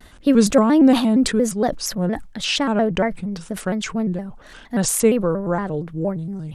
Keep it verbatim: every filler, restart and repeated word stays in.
He was drawing the hand to his lips when a shadow darkened the French window, and a saber rattled warningly.